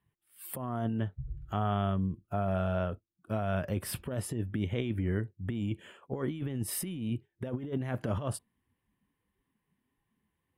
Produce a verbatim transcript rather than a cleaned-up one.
fun, um, uh, uh, expressive behavior, B, or even C, that we didn't have to hustle